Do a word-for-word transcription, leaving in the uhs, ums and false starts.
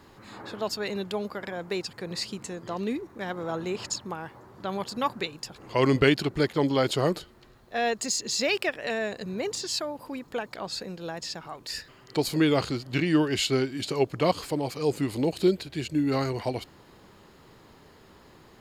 Zodat we in het donker beter kunnen schieten dan nu. We hebben wel licht, maar dan wordt het nog beter. Gewoon een betere plek dan de Leidse Hout? Uh, het is zeker uh, minstens zo'n goede plek als in de Leidse Hout. Tot vanmiddag drie uur is, uh, is de open dag, vanaf elf uur vanochtend. Het is nu uh, half